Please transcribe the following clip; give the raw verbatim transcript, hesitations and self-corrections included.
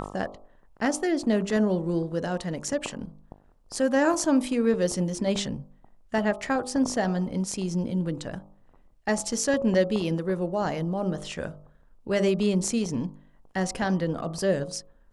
that, as there is no general rule without an exception, so there are some few rivers in this nation that have trouts and salmon in season in winter, as 'tis certain there be in the River Wye in Monmouthshire, where they be in season, as Camden observes,